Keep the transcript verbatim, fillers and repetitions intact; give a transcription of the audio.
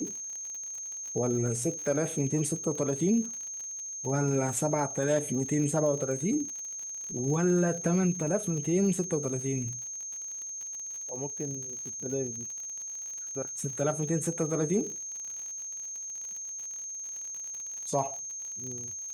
ولا ستة آلاف ومئتين وستة وثلاثين ولا سبعة آلاف ومئتين وسبعة وثلاثين ولا ثمانية آلاف ومئتين وستة وثلاثين؟ او ممكن ستة آلاف دي. ستة آلاف ومئتين وستة وثلاثين صح. مم.